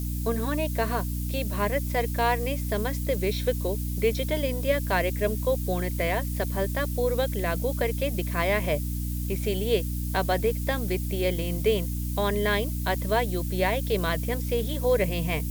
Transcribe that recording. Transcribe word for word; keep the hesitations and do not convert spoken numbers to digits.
उन्होंने कहा कि भारत सरकार ने समस्त विश्व को डिजिटल इंडिया कार्यक्रम को पूर्णतया सफलतापूर्वक लागू करके दिखाया है, इसीलिए अब अधिकतम वित्तीय लेन देन ऑनलाइन अथवा यूपीआई के माध्यम से ही हो रहे हैं।